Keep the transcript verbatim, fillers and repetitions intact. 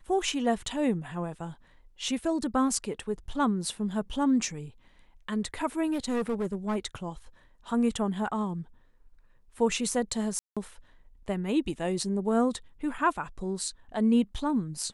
Before she left home, however, she filled a basket with plums from her plum tree, and covering it over with a white cloth, hung it on her arm. For she said to herself, "There may be those in the world who have apples and need plums."